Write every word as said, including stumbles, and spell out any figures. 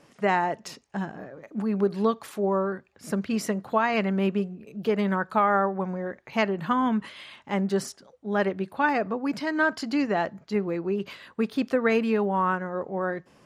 that uh, we would look for some peace and quiet and maybe get in our car when we're headed home and just let it be quiet. But we tend not to do that, do we? We we keep the radio on or, or